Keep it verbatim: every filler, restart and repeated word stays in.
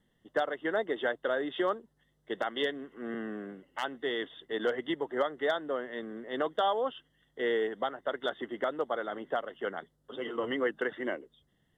Está regional, que ya es tradición, que también mmm, antes eh, los equipos que van quedando en, en octavos eh, van a estar clasificando para la amistad regional. O sea que el domingo hay tres finales.